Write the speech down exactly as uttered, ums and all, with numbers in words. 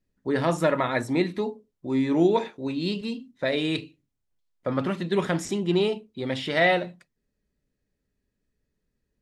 ويهزر مع زميلته ويروح ويجي فايه، فما تروح تديله خمسين جنيه يمشيها لك.